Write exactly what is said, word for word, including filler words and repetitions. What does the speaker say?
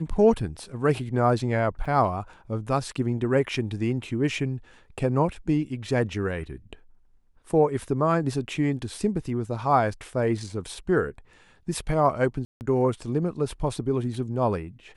importance of recognizing our power of thus giving direction to the intuition cannot be exaggerated. For if the mind is attuned to sympathy with the highest phases of spirit, this power opens doors to limitless possibilities of knowledge,